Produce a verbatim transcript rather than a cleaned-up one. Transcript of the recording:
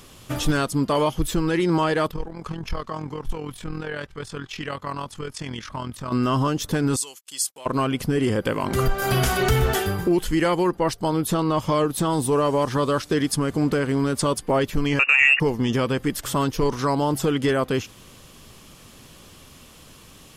Չնայած մտավախություններին մայրաթոռում քննչական գործողությունները այդպես էլ չիրականացվեցին իշխանության նահանջ թե նզովքի սպառնալիքների հետևանք։ Ութ վիրավոր պաշտպանության նախարարության զորավարժադաշտերից մեկում տեղի ունեցած պայթյունի հետևանքով միջադեպից քսանչորս ժամ անց էլ գերատեսչի